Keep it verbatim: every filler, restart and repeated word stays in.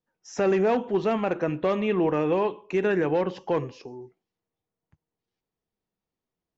Se li va oposar Marc Antoni l'Orador que era llavors cònsol.